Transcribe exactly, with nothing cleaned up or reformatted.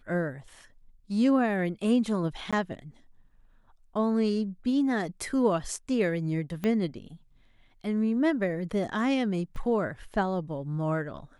earth. You are an angel of heaven. Only be not too austere in your divinity, and remember that I am a poor, fallible mortal.